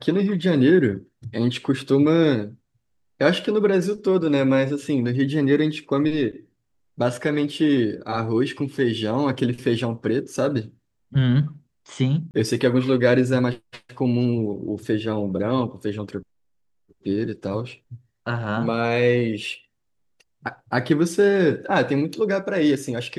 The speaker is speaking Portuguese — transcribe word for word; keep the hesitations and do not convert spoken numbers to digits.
Aqui no Rio de Janeiro, a gente costuma, eu acho que no Brasil todo, né? Mas assim, no Rio de Janeiro a gente come basicamente arroz com feijão, aquele feijão preto, sabe? Hum, sim. Eu sei que em alguns lugares é mais comum o feijão branco, o feijão tropeiro e tal. Aham. Mas a- aqui você, ah, tem muito lugar para ir, assim. Acho que